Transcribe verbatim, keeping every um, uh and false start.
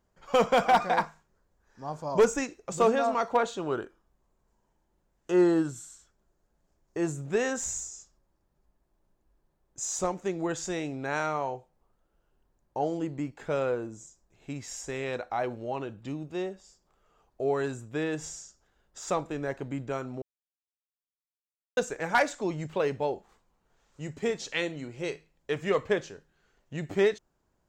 Okay. My fault. But see, so but here's not- my question with it. Is, is this something we're seeing now only because he said, I want to do this? Or is this something that could be done more? Listen, in high school, you play both. You pitch and you hit. If you're a pitcher, you pitch